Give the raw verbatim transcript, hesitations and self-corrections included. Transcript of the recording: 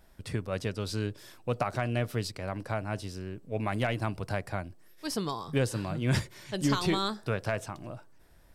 YouTube， 而且都是我打开 Netflix 给他们看，他其实我蛮讶异他们不太看。为什么？为什么？因为很长吗？对，太长了。